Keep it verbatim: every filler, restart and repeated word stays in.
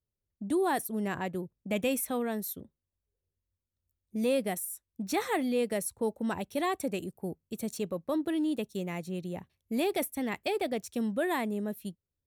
duwatsu na ado da dai sauransu. Legas. Jihar Legas ko kuma a kira ta da Iko ita ce babban birni da ke Najeriya. Legas tana ɗaya daga cikin birane mafi